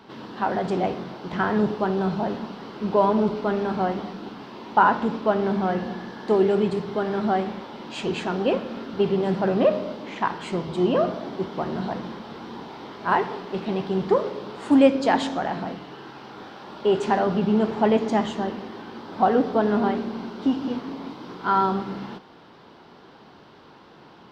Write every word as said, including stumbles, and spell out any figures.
হাওড়া জেলায় ধান উৎপন্ন হয়, গম উৎপন্ন হয়, পাট উৎপন্ন হয়, তৈলবীজ উৎপন্ন হয়, সেই সঙ্গে বিভিন্ন ধরনের শাকসবজিও উৎপন্ন হয়। আর এখানে কিন্তু ফুলের চাষ করা হয়, এছাড়াও বিভিন্ন ফলের চাষ হয়, ফল উৎপন্ন হয়। কী কী? আম,